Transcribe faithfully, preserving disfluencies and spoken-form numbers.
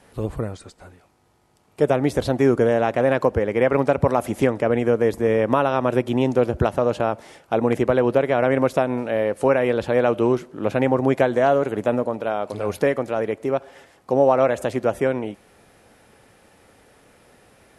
todo fuera de nuestro estadio. ¿Qué tal, míster Santi Duque, de la cadena COPE? Le quería preguntar por la afición que ha venido desde Málaga, más de quinientos desplazados a, al Municipal de Butarque. Ahora mismo están eh, fuera y en la salida del autobús, los ánimos muy caldeados, gritando contra, contra usted, contra la directiva. ¿Cómo valora esta situación? Y